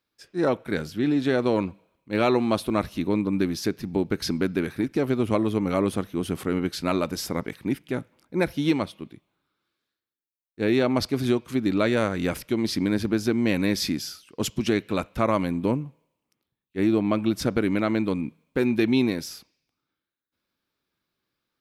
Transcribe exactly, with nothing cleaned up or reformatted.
Για ο Κρυασβίλη και για τον μεγάλο μας τον αρχηγό, τον Ντεβισέτη που παίξε πέντε παιχνίδια. Φέτος ο άλλος ο μεγάλος αρχηγός Εφραίμ παίξε άλλα τέσσερα παιχνίδια. Είναι αρχηγοί μας τούτοι. Γιατί άμα σκέφτεσαι ο Κβιτιλά για, για δύο μισή μήνες έπαιζε με ενέσεις, ώσπου και εκλατάραμε τον. Γιατί τον Μάγκλητσα περιμέναμε τον πέντε μήνες.